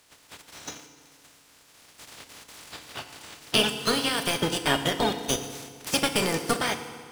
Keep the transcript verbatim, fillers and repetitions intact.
El Feuerwehr die Erde umdreht. Sie beginnen zu brennen.